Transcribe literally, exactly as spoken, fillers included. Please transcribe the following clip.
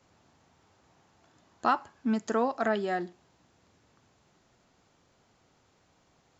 паб метро рояль